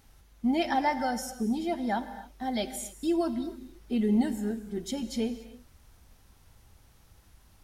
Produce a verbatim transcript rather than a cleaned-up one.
Né à Lagos au Nigeria, Alex Iwobi est le neveu de Jay Jay.